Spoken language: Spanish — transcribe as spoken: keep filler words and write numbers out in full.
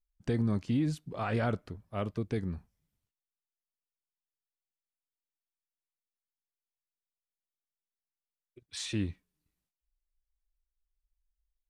tecno aquí es, hay harto, harto tecno. Sí,